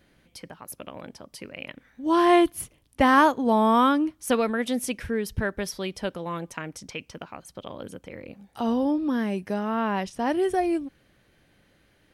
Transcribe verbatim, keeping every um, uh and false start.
to the hospital until two a.m. What? That long? So emergency crews purposefully took a long time to take to the hospital is a theory. Oh my gosh. That is a